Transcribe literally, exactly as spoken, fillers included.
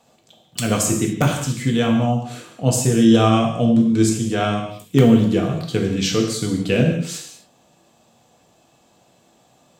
Alors c'était particulièrement en Serie A, en Bundesliga et en Liga qu'il y avait des chocs ce week-end.